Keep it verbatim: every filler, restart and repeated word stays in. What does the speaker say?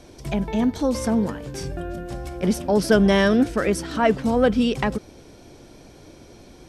and ample sunlight. It is also known for its high-quality agriculture.